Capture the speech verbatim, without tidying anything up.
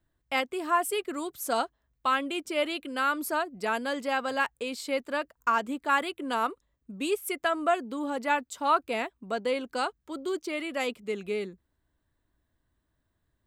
ऐतिहासिक रूपसँ पाण्डिचेरीक नामसँ जानल जायवला एहि क्षेत्रक आधिकारिक नाम बीस सितम्बर दू हजार छओ केँ बदलि कऽ पुद्दुचेरी राखि देल गेल।